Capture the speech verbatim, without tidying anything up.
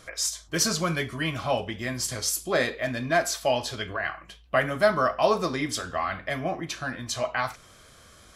This is when the green hull begins to split and the nuts fall to the ground. By November, all of the leaves are gone and won't return until after